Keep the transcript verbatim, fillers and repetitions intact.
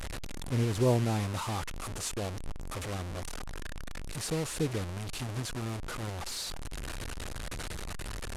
when he was well nigh in the heart of the swamp of Lambeth, he saw a figure making his way across.